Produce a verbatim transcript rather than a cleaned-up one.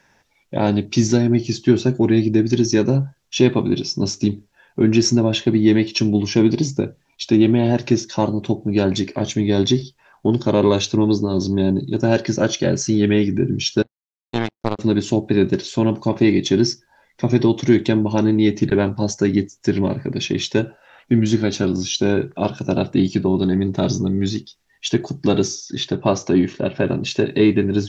Yani pizza yemek istiyorsak oraya gidebiliriz ya da şey yapabiliriz. Nasıl diyeyim? Öncesinde başka bir yemek için buluşabiliriz de işte yemeğe herkes karnı tok mu gelecek, aç mı gelecek? Onu kararlaştırmamız lazım yani. Ya da herkes aç gelsin yemeğe gidelim işte. Yemek tarafında bir sohbet ederiz. Sonra bu kafeye geçeriz. Kafede oturuyorken bahane niyetiyle ben pastayı getirtirim arkadaşa işte. Bir müzik açarız işte. Arka tarafta iyi ki doğdun Emin tarzında müzik. İşte kutlarız. İşte pastayı üfler falan. İşte eğleniriz.